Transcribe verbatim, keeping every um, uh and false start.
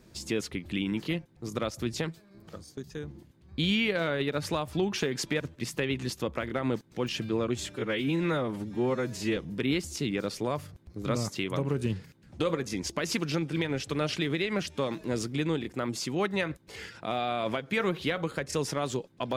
университетской клиники. Здравствуйте. Здравствуйте. И Ярослав Лукша, эксперт представительства программы Польша-Беларусь-Украина в городе Бресте. Ярослав, здравствуйте, да, Иван. Добрый день. Добрый день. Спасибо, джентльмены, что нашли время, что заглянули к нам сегодня. Во-первых, я бы хотел сразу обозначить